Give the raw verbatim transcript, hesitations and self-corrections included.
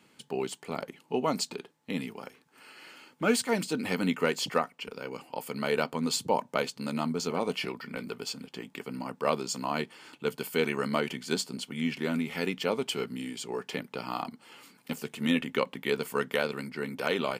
boys play, or once did, anyway. Most games didn't have any great structure. They were often made up on the spot based on the numbers of other children in the vicinity. Given my brothers and I lived a fairly remote existence, we usually only had each other to amuse or attempt to harm. If the community got together for a gathering during daylight